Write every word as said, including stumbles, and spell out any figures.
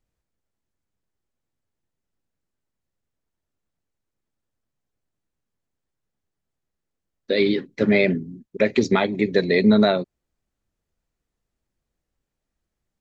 طيب، تمام. ركز معاك جدا لان انا